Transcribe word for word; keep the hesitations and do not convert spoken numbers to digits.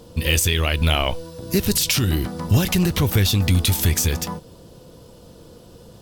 An essay right now. If it's true, what can the profession do to fix it?